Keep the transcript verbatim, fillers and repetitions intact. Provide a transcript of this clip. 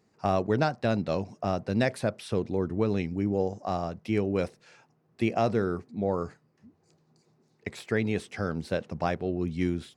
Uh, we're not done, though. Uh, the next episode, Lord willing, we will uh, deal with the other more extraneous terms that the Bible will use